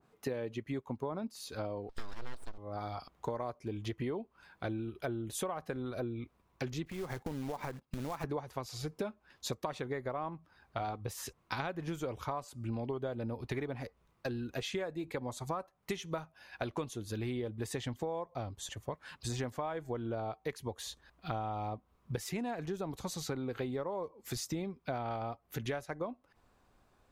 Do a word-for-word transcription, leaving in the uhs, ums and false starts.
جي بي يو كومبوننتس او كورات للجي بي يو. السرعه الجي بي يو حيكون واحد من واحد لواحد فاصلة ستة ستة عشر جيجا رام. بس هذا الجزء الخاص بالموضوع ده لانه تقريبا الاشياء دي كمواصفات تشبه الكونسولز اللي هي البلاي ستيشن فور آه بلاي ستيشن فور بلاي ستيشن فايف ولا اكس بوكس. آه بس هنا الجزء المتخصص اللي غيروه في ستيم آه في الجهاز حقهم